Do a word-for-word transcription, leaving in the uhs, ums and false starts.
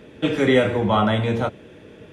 केरियारखौ बानायनो थाखाय